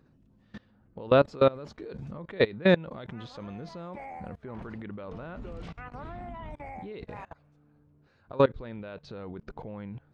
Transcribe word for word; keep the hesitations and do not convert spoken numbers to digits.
Well, that's uh, that's good. Okay, then I can just summon this out, and I'm feeling pretty good about that. Yeah. I like playing that uh, with the coin.